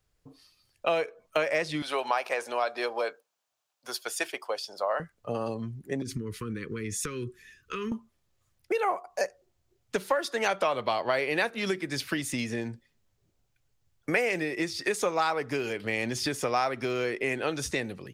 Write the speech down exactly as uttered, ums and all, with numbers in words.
Uh, uh, as usual, Mike has no idea what the specific questions are, um, and it's more fun that way. So, um, you know, uh, the first thing I thought about, right, and after you look at this preseason, man, it's it's a lot of good, man. It's just a lot of good, and understandably,